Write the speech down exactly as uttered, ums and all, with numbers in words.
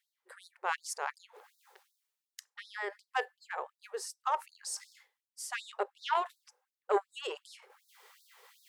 Greek body style. And, but, you know, it was obvious. So you about a week